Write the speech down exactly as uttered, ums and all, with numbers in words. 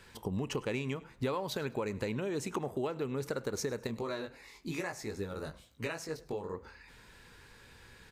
con mucho cariño. Ya vamos en el cuarenta y nueve, así como jugando en nuestra tercera temporada. Y gracias, de verdad. Gracias por...